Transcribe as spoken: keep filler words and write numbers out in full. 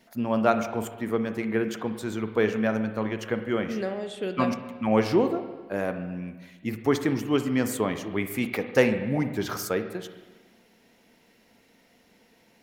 não andarmos consecutivamente em grandes competições europeias, nomeadamente a Liga dos Campeões, não ajuda. Não, não ajuda. Um, e depois temos duas dimensões. O Benfica tem muitas receitas,